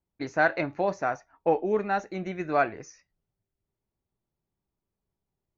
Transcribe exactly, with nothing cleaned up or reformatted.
realizar en fosas o urnas individuales.